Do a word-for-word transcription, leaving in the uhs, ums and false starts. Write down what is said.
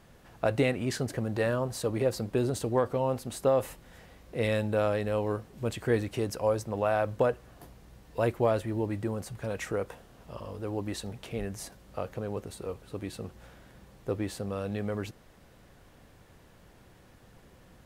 Uh, Dan Eastland's coming down, so we have some business to work on, some stuff, and uh, you know, we're a bunch of crazy kids always in the lab. But likewise, we will be doing some kind of trip. Uh, there will be some canids uh, coming with us, though. So there'll be some there'll be some uh, new members.